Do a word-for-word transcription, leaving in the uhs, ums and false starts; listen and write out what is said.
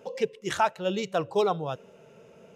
כפתיחה כללית על כל המועד.